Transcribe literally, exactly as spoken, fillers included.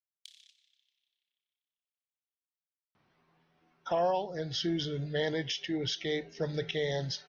Carl and Susan manage to escape from the cans